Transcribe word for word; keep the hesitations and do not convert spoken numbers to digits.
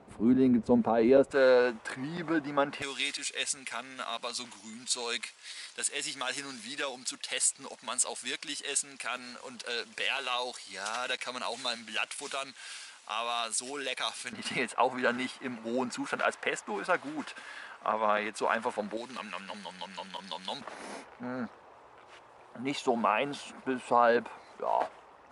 Frühling gibt es so ein paar erste Triebe, die man theoretisch essen kann, aber so Grünzeug, das esse ich mal hin und wieder, um zu testen, ob man es auch wirklich essen kann. Und äh, Bärlauch, ja, da kann man auch mal ein Blatt futtern, aber so lecker finde ich den jetzt auch wieder nicht im rohen Zustand. Als Pesto ist er gut, aber jetzt so einfach vom Boden, nom, nom, nom, nom, nom, nom, nom, nom, hm, nicht so meins, deshalb, ja.